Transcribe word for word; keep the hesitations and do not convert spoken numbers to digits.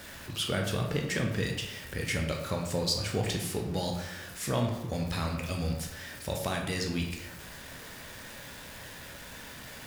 Subscribe to our Patreon page, patreon.com forward slash what if football, from one pound a month for five days a week.